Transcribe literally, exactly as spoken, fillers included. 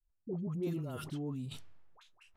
Ogbu n'elu na story.